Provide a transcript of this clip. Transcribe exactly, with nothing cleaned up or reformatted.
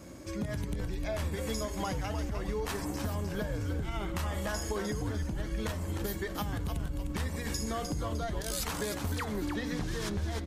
Beating of my heart for you is soundless. Uh, my life for you is reckless, baby. Uh, this is not longer healthy, baby. This is